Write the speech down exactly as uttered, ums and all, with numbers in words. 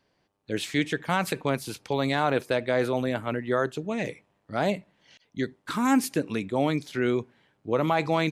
There's future consequences pulling out if that guy's only one hundred yards away, right? You're constantly going through, what am I going